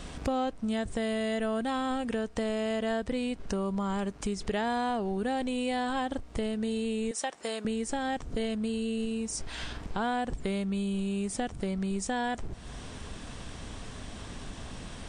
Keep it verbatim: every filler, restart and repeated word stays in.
Potniathero nagrotera brito martis braurania Artemis, Artemis, Artemis, Artemis, Artemis, Artemis.